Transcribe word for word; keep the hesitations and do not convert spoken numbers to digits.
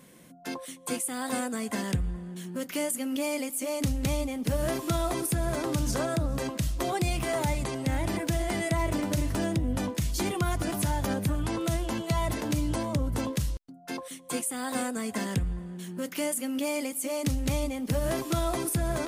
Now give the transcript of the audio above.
Тек саған айтарым, өткізгім келет сенің менен төрт маусымын жылдың, он екі айдың әрбір әрбір күннің, жиырма төрт сағатымның әр минутын. Тек саған айтарым, өткізгім келет сенің менен төрт маусым